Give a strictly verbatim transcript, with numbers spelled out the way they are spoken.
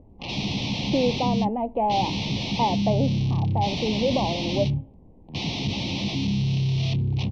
คือตอนนั้นนะแกแอบไปหาแฟนจริงไม่บอกเลยเว้ย